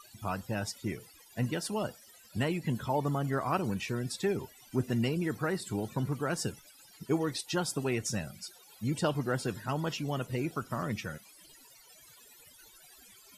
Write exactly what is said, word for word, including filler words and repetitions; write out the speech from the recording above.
Podcast Q. And guess what? Now you can call them on your auto insurance too with the Name Your Price tool from Progressive. It works just the way it sounds. You tell Progressive how much you want to pay for car insurance.